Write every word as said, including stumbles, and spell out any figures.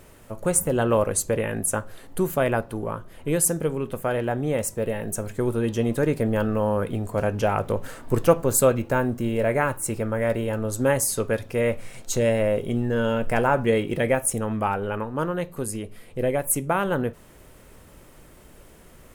Questa è la loro esperienza, tu fai la tua. E io ho sempre voluto fare la mia esperienza perché ho avuto dei genitori che mi hanno incoraggiato. Purtroppo so di tanti ragazzi che magari hanno smesso perché c'è in Calabria i ragazzi non ballano, ma non è così. I ragazzi ballano e